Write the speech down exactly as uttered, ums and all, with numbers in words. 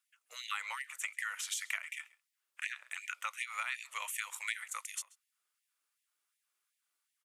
online marketingcursussen kijken. Uh, en dat, dat hebben wij ook wel veel gemerkt. Dat is